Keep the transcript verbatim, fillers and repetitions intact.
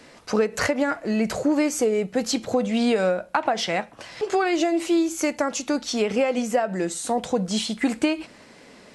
Vous pourrez très bien les trouver, ces petits produits euh, à pas cher. Pour les jeunes filles, c'est un tuto qui est réalisable sans trop de difficultés.